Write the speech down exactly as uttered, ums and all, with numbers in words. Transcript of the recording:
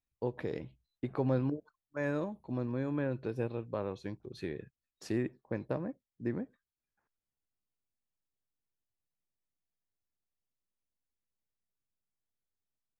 Ok. Y como es muy húmedo, como es muy húmedo, entonces es resbaloso inclusive. Sí, cuéntame, dime.